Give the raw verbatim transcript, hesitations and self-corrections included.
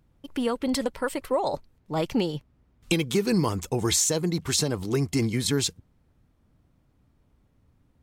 be open to the perfect role, like me. In a given month, over seventy percent of LinkedIn users